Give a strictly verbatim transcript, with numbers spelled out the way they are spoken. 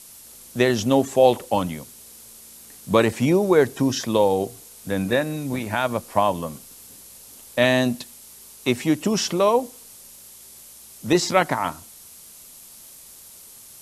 there's no fault on you. But if you were too slow, then then we have a problem. And if you're too slow, this rak'ah